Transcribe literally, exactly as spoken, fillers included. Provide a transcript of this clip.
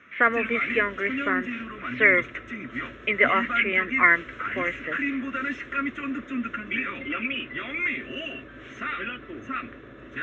Some of his younger sons served in the Austrian armed forces.